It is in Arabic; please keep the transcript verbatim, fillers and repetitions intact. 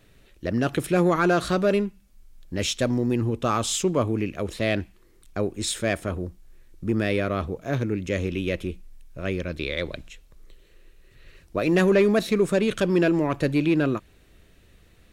لم نقف له على خبر نشتم منه تعصبه للأوثان أو إسفافه بما يراه أهل الجاهلية غير ذي عوج، وإنه ليمثل فريقا من المعتدلين